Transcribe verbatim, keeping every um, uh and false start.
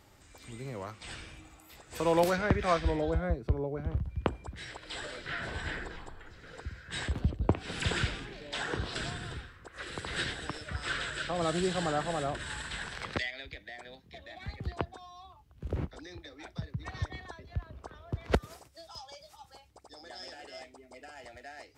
รู้ได้ไงวะสโลว์ลงไว้ให้พี่ทอยสโลว์ลงไว้ให้สโลว์ลงไว้ให้เข้ามาแล้วพี่เข้ามาแล้วเข้ามาแล้วแดงเร็วเก็บแดงเร็วเก็บแดงเก็บแดงแป๊บนึงเดี๋ยววิ่งไปเดี๋ยววิ่งไปดึงออกเลยดึงออกเลยยังไม่ได้ยังไม่ได้ยังไม่ได้ยังไม่ได้